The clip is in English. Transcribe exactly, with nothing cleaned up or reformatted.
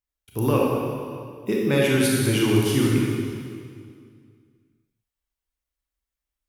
Below, it measures visual acuity.